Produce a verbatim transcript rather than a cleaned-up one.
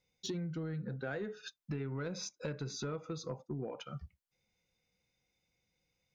During a dive, they rest at the surface of the water.